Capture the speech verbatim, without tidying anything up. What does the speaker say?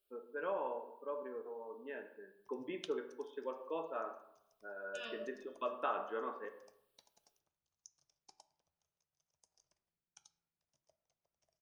però proprio niente, convinto che fosse qualcosa eh, che desse un vantaggio, no? Se